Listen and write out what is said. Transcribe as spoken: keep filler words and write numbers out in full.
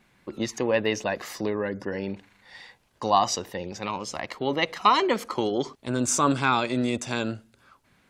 used to wear these like fluoro green glasser things, and I was like, well, they're kind of cool. And then somehow in year ten,